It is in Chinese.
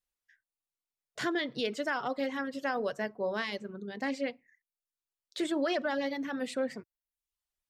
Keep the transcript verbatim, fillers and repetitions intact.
他们也知道 OK 他们知道我在国外怎么怎么样，但是就是我也不知道该跟他们说什么。